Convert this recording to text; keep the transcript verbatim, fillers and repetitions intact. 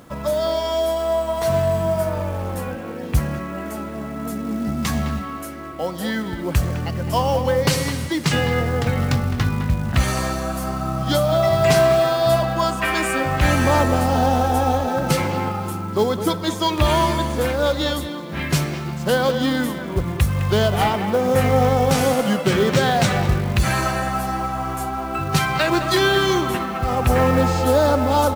On you, I can always depend. You're what's missing in my life. Though it took me so long to tell you, tell you that I love you, baby. And with you, I wanna share my